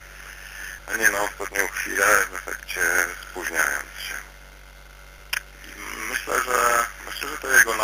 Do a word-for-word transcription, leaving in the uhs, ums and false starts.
a nie na ostatnią chwilę, w efekcie spóźniając się. I myślę, że myślę, że to jego